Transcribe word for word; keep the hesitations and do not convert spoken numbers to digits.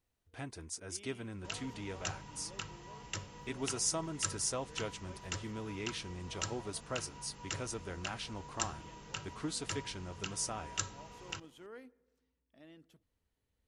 repentance as given in the two D of Acts. It was a summons to self-judgment and humiliation in Jehovah's presence because of their national crime, the crucifixion of the Messiah.